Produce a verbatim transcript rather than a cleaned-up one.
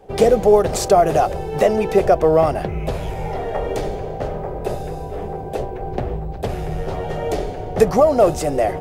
Get aboard and start it up. Then we pick up Arana. The grow node's in there.